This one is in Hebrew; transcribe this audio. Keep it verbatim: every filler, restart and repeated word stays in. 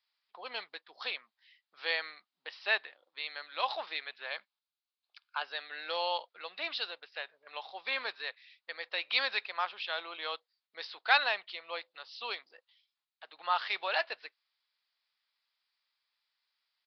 קוראים הם בטוחים והם בסדר, ואם הם לא חווים את זה, אז הם לא לומדים שזה בסדר, הם לא חווים את זה, הם מתייגים את זה כמשהו שעלול להיות מסוכן להם כי הם לא התנסו עם זה. הדוגמה הכי בולטת זה